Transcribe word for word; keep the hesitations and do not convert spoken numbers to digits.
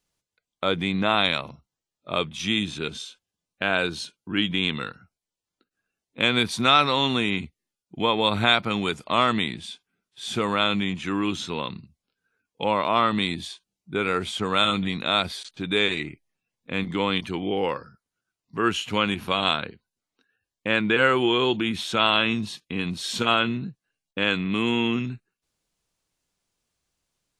a denial of Jesus as Redeemer. And it's not only what will happen with armies surrounding Jerusalem, or armies that are surrounding us today and going to war. Verse twenty-five, and there will be signs in sun and moon